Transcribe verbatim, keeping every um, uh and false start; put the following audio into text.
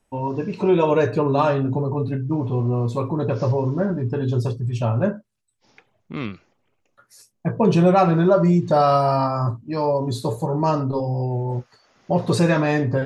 Ho dei piccoli lavoretti online come contributor su alcune piattaforme di intelligenza artificiale Mm, e poi in generale nella vita io mi sto formando molto seriamente